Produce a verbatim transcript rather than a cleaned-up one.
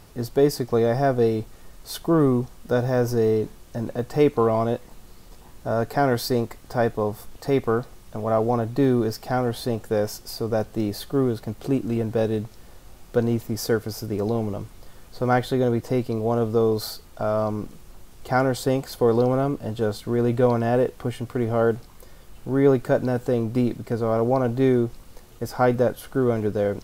is basically I have a screw that has a, an, a taper on it, a countersink type of taper, and what I want to do is countersink this so that the screw is completely embedded beneath the surface of the aluminum. So I'm actually going to be taking one of those um, countersinks for aluminum and just really going at it, pushing pretty hard, really cutting that thing deep, because what I want to do is hide that screw under there.